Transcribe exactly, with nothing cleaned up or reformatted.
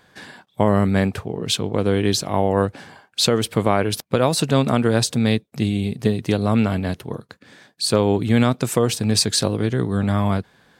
or our mentors, or whether it is our service providers. But also don't underestimate the, the, the alumni network. So you're not the first in this accelerator. We're now at